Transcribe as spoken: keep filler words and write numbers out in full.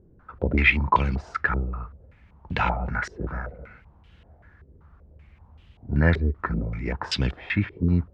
Poběžím kolem skal, dál na sever. Neřeknu, jak jsme všichni